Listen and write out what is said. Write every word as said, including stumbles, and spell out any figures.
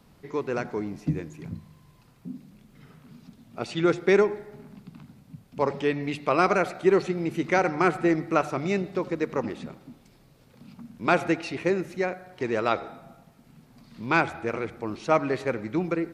de la coincidencia. Así lo espero, porque en mis palabras quiero significar más de emplazamiento que de promesa, más de exigencia que de halago, más de responsable servidumbre